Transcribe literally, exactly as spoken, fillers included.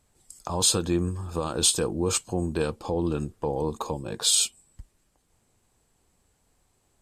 Außerdem war es der Ursprung der Poland Ball Comics.